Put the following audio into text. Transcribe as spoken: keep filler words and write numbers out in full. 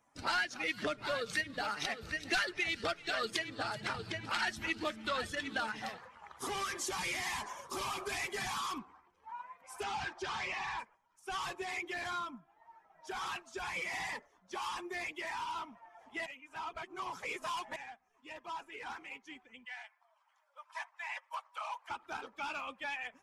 आज भी भुट्टो जिंदा है, कल भी भुट्टो जिंदा था, आज भी भुट्टो जिंदा है। खून चाहिए, खून देंगे हम। सर चाहिए, साथ देंगे हम। जान चाहिए, जान देंगे हम। ये हिसाब एक नोखी हिसाब है, ये बाजी हम ही जीतेंगे। तुम कितने भुट्टो कत्ल करोगे?